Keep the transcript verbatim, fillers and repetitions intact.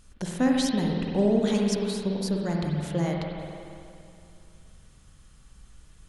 The first note, all Hazel's thoughts of Redding fled.